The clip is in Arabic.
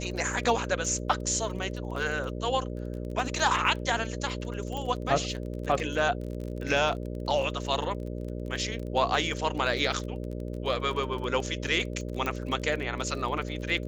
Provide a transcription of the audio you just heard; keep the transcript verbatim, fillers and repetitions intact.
ان حاجه واحده بس اكسر ميتين التاور وبعد كده اعدي على اللي تحت واللي فوق واتمشى. لكن لا لا اقعد افرم ماشي واي فرم الاقيه اخده ولو في دريك وانا في المكان يعني مثلا لو انا في دريك